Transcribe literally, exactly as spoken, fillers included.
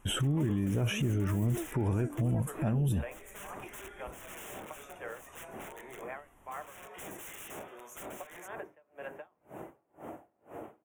Dessous et les archives jointes pour répondre. Allons-y.